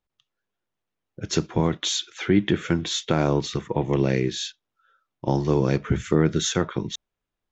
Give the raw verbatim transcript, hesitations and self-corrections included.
It supports three different styles of overlays, although I prefer the circles.